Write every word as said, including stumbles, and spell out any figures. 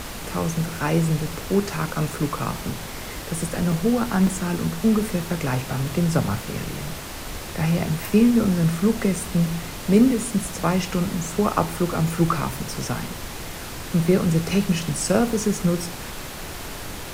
tausend Reisende pro Tag am Flughafen. Das ist eine hohe Anzahl und ungefähr vergleichbar mit den Sommerferien. Daher empfehlen wir unseren Fluggästen, mindestens zwei Stunden vor Abflug am Flughafen zu sein. Und wer unsere technischen Services nutzt,